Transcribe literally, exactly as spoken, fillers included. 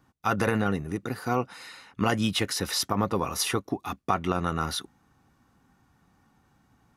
Adrenalin vyprchal, mladíček se vzpamatoval z šoku a padla na nás.